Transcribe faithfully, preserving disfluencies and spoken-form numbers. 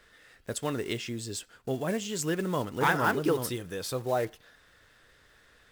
That's one of the issues is, well, why don't you just live in the moment? Live in the moment, I'm guilty of this, of like,